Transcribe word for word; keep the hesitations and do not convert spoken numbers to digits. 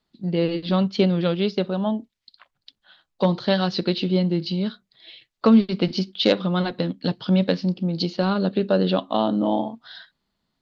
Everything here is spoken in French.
les gens tiennent aujourd'hui, c'est vraiment contraire à ce que tu viens de dire. Comme je t'ai dit, tu es vraiment la, pe- la première personne qui me dit ça. La plupart des gens, oh non.